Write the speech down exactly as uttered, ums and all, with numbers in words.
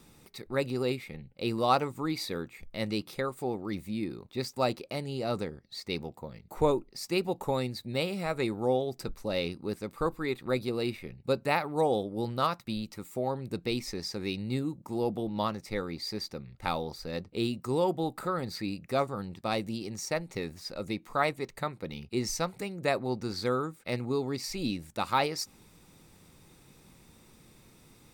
regulation, a lot of research, and a careful review, just like any other stablecoin. Quote, stablecoins may have a role to play with appropriate regulation, but that role will not be to form the basis of a new global monetary system, Powell said. A global currency governed by the incentives of a private company is something that will deserve and will receive the highest